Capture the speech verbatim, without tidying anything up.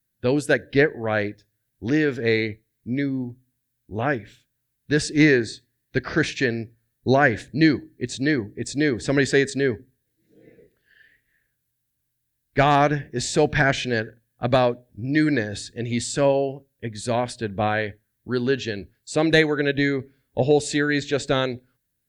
Those that get right live a new life. This is the Christian life. New. It's new. It's new. Somebody say it's new. God is so passionate about newness, and he's so exhausted by religion. Someday we're going to do a whole series just on